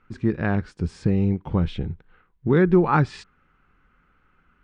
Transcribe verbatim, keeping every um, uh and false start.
get asked the same question. Where do I